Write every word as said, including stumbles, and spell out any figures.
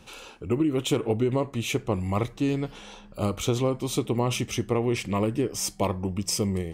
Dobrý večer oběma, píše pan Martin. Přes léto se Tomáši připravuješ na ledě s Pardubicemi.